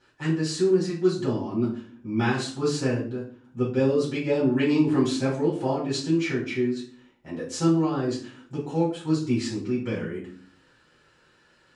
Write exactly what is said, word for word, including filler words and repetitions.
And as soon as it was dawn, Mass was said, the bells began ringing from several far distant churches, and at sunrise the corpse was decently buried.